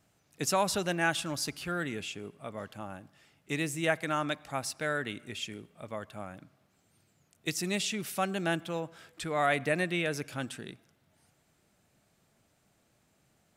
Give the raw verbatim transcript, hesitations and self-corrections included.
It's also the national security issue of our time. It is the economic prosperity issue of our time. It's an issue fundamental to our identity as a country.